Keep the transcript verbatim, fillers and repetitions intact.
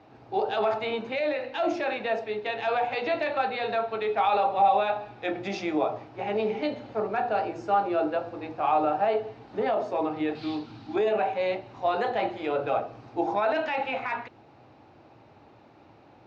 ووقتی این تیل او شری دست بید کن او حجت که دیل دف خودی تعالی بهوا ابدیجی و یعنی هند حرمت انسان یال دف خودی تعالی های نه افسانه هیدو و رح خالقه کی یاد داد و خالقه کی حق